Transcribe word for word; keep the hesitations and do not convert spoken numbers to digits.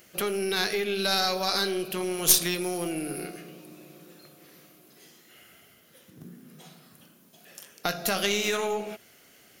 إلا وأنتم مسلمون. التغيير